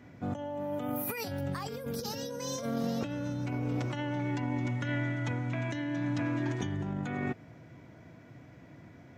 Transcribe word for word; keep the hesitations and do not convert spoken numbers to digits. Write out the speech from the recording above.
Freak, are you kidding me?